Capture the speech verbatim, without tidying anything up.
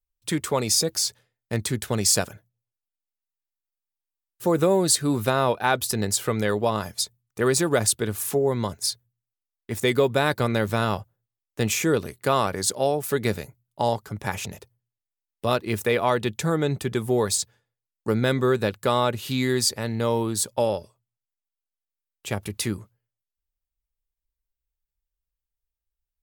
two twenty-six and two twenty-seven. For those who vow abstinence from their wives, there is a respite of four months. If they go back on their vow, then surely God is all-forgiving, all-compassionate. But if they are determined to divorce, remember that God hears and knows all. Chapter two.